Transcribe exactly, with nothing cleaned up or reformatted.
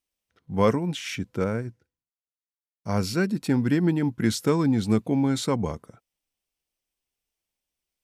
Ворон считает. А сзади тем временем пристала незнакомая собака.